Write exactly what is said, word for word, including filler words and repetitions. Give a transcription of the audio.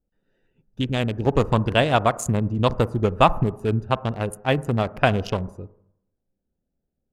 Gegen eine Gruppe von drei Erwachsenen, die noch dazu bewaffnet sind, hat man als Einzelner keine Chance.